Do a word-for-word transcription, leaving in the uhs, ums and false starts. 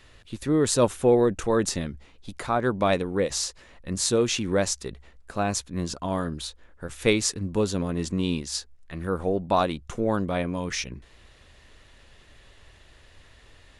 She threw herself forward towards him. He caught her by the wrists, and so she rested, clasped in his arms, her face and bosom on his knees, and her whole body torn by emotion.